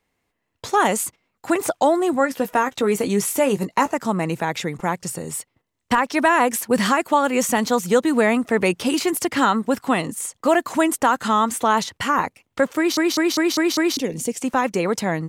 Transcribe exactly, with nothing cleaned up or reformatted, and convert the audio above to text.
Plus, Quince only works with factories that use safe and ethical manufacturing practices. Pack your bags with high-quality essentials you'll be wearing for vacations to come with Quince. Go to quince.com slash pack for free, free, free, free, free, free, sixty-five day returns.